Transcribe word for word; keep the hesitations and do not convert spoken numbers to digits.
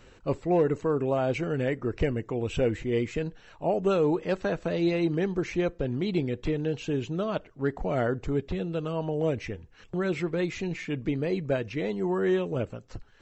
of Florida Fertilizer and Agrochemical Association, although F F A A membership and meeting attendance is not required to attend the N A M A luncheon. Reservations should be made by January eleventh.